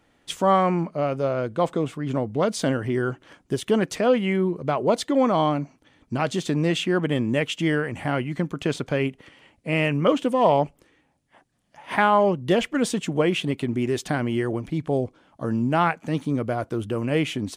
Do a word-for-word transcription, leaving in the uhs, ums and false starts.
It's from uh, the Gulf Coast Regional Blood Center here that's going to tell you about what's going on, not just in this year, but in next year, and how you can participate. And most of all, how desperate a situation it can be this time of year when people are not thinking about those donations.